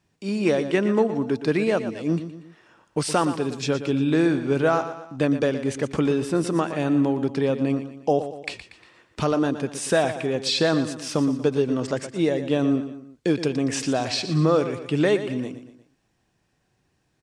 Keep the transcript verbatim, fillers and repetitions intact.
egen mordutredning och samtidigt försöker lura den belgiska polisen som har en mordutredning och parlamentets säkerhetstjänst som bedriver någon slags egen utredning slash mörkläggning.